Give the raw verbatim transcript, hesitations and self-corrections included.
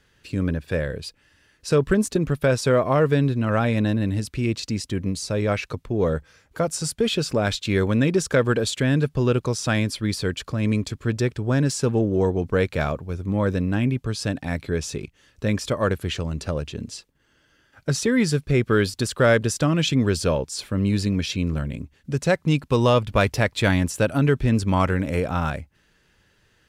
human affairs. So Princeton professor Arvind Narayanan and his PhD student Sayash Kapoor got suspicious last year when they discovered a strand of political science research claiming to predict when a civil war will break out with more than ninety percent accuracy, thanks to artificial intelligence. A series of papers described astonishing results from using machine learning, the technique beloved by tech giants that underpins modern A I.